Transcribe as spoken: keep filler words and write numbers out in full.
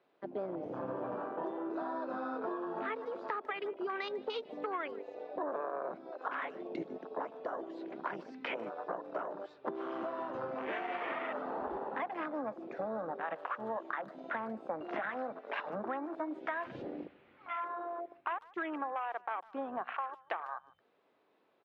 happens. How did you stop writing Fiona and Cake stories? Uh, I didn't write those. Ice Cave wrote those. I'm having this dream about a cool ice prince and giant penguins and stuff. I dream a lot about being a hot dog.